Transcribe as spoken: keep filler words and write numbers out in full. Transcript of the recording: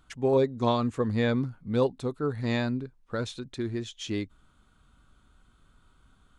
boy gone from him, Milt took her hand, pressed it to his cheek.